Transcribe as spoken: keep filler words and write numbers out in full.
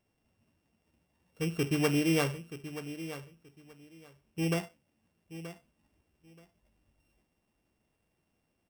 เฮ้ยเสร็จทีวันนี้หรือยังเสร็จทีวันนี้หรือยังเสร็จทีวันนี้หรือยังรู้ไหมรู้ไหมรู้ไหม